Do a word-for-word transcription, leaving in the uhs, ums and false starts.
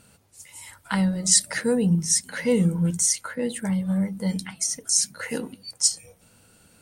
I was screwing the screw with the screwdriver, then I said screw it.